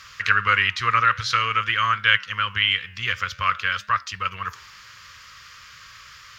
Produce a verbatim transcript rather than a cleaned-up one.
Thank everybody to another episode of the On Deck M L B D F S podcast, brought to you by the wonderful